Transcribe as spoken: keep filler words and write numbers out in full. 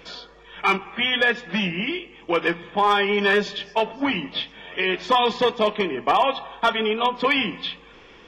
and filleth thee with the finest of wheat. It's also talking about having enough to eat.